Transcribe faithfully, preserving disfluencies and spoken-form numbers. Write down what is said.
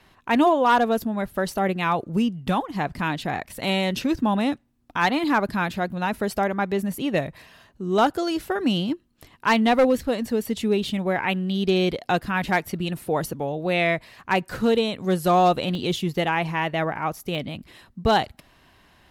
I know a lot of us, when we're first starting out, we don't have contracts. And truth moment, I didn't have a contract when I first started my business either. Luckily for me, I never was put into a situation where I needed a contract to be enforceable, where I couldn't resolve any issues that I had that were outstanding. But